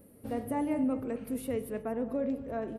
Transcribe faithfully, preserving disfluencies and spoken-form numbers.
და ძალიან მოკლედ თუ შეიძლება, როგორი